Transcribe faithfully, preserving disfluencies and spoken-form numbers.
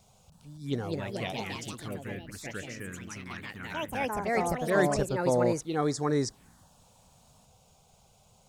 you know, you know like, like yeah, anti-COVID restrictions and like, you know, very typical, very typical. Very typical. You know, he's one of these, you know, he's one of these